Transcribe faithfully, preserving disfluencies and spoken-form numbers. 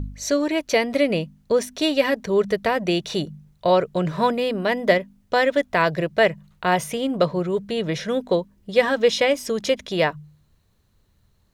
सूर्यचंद्र ने, उसकी यह धूर्तता देखी, और उन्होंने मंदर पर्वताग्र पर, आसीन बहुरूपी विष्णु को, यह विषय सूचित किया।